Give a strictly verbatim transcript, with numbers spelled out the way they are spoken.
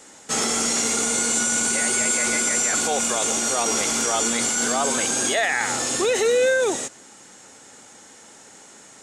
Yeah, yeah, yeah, yeah, yeah, yeah. Full throttle. Throttle me, throttle me, throttle me. Yeah! Woohoo!